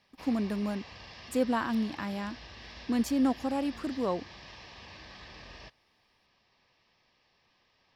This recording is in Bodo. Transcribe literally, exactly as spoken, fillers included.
दुखु मोनदोंमोन जेब्ला आंनि आइया मोनसे नखरारि फोर्बोआव